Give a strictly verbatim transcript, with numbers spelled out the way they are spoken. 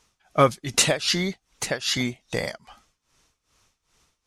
of Iteshi Teshi Dam.